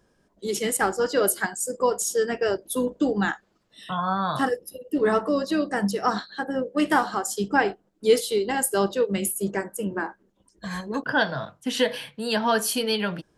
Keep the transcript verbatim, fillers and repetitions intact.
以前小时候就有尝试过吃那个猪肚嘛，哦，它的猪肚，然后过后就感觉啊，它的味道好奇怪，也许那个时候就没洗干净吧。啊，有可能就是你以后去那种比